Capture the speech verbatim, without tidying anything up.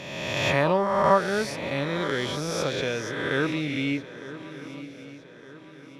channel partners and integrations such as Airbnb,